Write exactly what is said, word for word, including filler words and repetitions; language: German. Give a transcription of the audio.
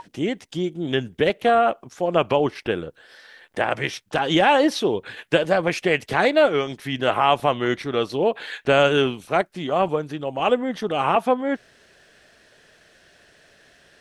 Geht gegen einen Bäcker vor einer Baustelle. Da, best- da, ja, ist so. Da, da bestellt keiner irgendwie eine Hafermilch oder so. Da äh, fragt die, ja, wollen Sie normale Milch oder Hafermilch?